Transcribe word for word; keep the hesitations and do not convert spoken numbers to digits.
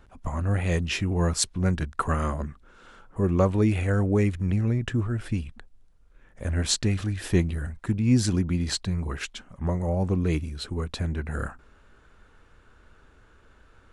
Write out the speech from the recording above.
Upon her head she wore a splendid crown. Her lovely hair waved nearly to her feet, and her stately figure could easily be distinguished among all the ladies who attended her.